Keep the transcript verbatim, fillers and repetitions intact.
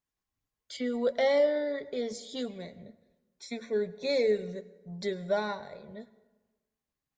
To err is human, to forgive divine.